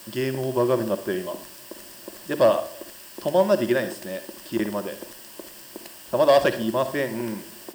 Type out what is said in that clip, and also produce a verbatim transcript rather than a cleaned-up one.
ゲームオーバー画面になったよ今。やっぱ止まんないといけないんですね、消えるまで。まだ朝日いません。